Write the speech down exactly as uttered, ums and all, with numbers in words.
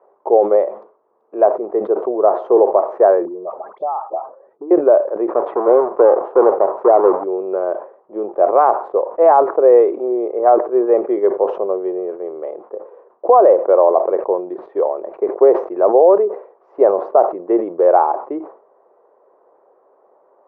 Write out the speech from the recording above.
come la tinteggiatura solo parziale di una facciata, il rifacimento solo parziale di un, di un terrazzo e, altre, e altri esempi che possono venire in mente. Qual è però la precondizione? Che questi lavori siano stati deliberati